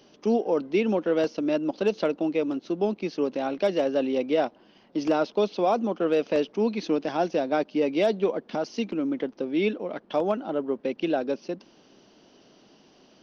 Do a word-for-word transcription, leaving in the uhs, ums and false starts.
To और दीर motorway समेत मुख्तलिफ सड़कों के मनसूबों की सूरत हाल का जायजा लिया गया। इजलास को स्वाद मोटरवे फेज टू की सूरत हाल से आगाह किया गया, जो अट्ठासी किलोमीटर तवील और अट्ठावन अरब रुपए की लागत से